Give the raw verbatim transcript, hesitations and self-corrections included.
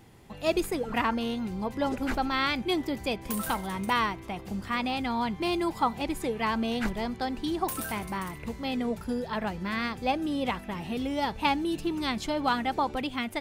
เอบิสึราเมงงบลงทุนประมาณ หนึ่งจุดเจ็ดถึงสอง ล้านบาทแต่คุ้มค่าแน่นอนเมนูของเอบิสึราเมงเริ่มต้นที่หกสิบแปดบาททุกเมนูคืออร่อยมากและมีหลากหลายให้เลือกแถมมีทีมงานช่วยวางระบบบริหารจัด